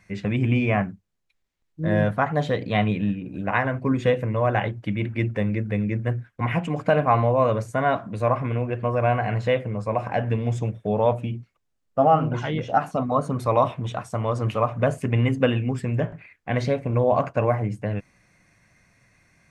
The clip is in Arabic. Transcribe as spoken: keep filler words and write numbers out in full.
شبيه ليه يعني. آه، مم. فاحنا شا... يعني العالم كله شايف ان هو لعيب كبير جدا جدا جدا، ومحدش مختلف على الموضوع ده. بس انا بصراحه من وجهه نظري انا انا شايف ان صلاح قدم موسم خرافي. طبعا ده مش مش حقيقة. احسن مواسم صلاح، مش احسن مواسم صلاح، بس بالنسبه للموسم ده انا شايف ان هو اكتر واحد يستاهل.